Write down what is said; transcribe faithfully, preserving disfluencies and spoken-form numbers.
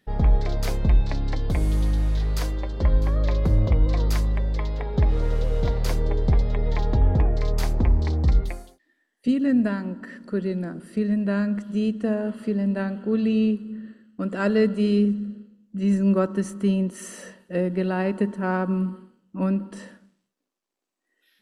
Vielen Dank, Corinna. Vielen Dank, Dieter. Vielen Dank, Uli und alle, die diesen Gottesdienst äh, geleitet haben. Und